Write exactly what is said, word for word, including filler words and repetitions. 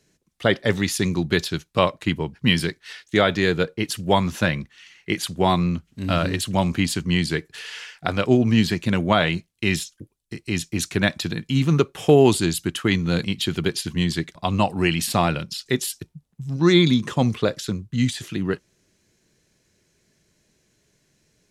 played every single bit of Bach keyboard music. The idea that it's one thing, it's one, mm-hmm. uh, it's one piece of music, and that all music, in a way, is is is connected. And even the pauses between the each of the bits of music are not really silence. It's really complex and beautifully written.